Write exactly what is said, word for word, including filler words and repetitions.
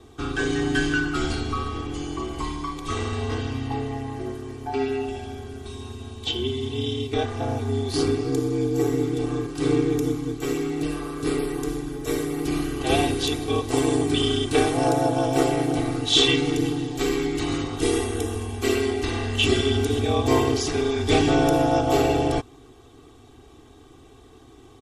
霧が薄く立ち込み出し君の姿